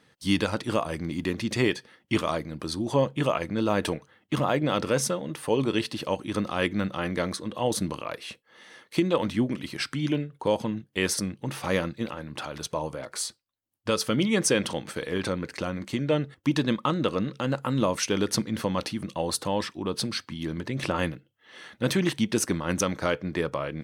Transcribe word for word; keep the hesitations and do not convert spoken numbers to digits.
Jede hat ihre eigene Identität, ihre eigenen Besucher, ihre eigene Leitung, ihre eigene Adresse und folgerichtig auch ihren eigenen Eingangs- und Außenbereich. Kinder und Jugendliche spielen, kochen, essen und feiern in einem Teil des Bauwerks. Das Familienzentrum für Eltern mit kleinen Kindern bietet im anderen eine Anlaufstelle zum informativen Austausch oder zum Spiel mit den Kleinen. Natürlich gibt es Gemeinsamkeiten der beiden